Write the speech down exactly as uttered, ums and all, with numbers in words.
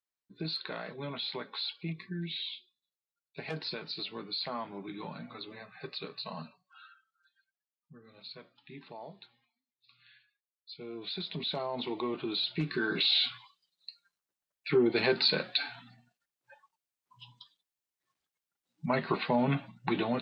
this guy, we want to select speakers. The headsets is where the sound will be going because we have headsets on. We're going to set default. So system sounds will go to the speakers through the headset. Microphone, we don't want